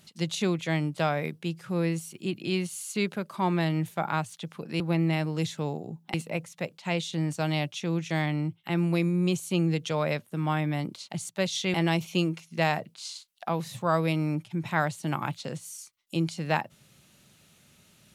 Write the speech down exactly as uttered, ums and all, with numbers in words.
the children though, because it is super common for us to put the, when they're little, these expectations on our children, and we're missing the joy of the moment, especially. And I think that I'll throw in comparisonitis into that.